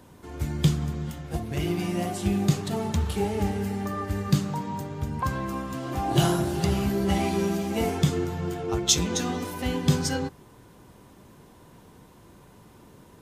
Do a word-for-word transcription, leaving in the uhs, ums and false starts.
But maybe that you don't care. Lovely lady, I'll change all the things.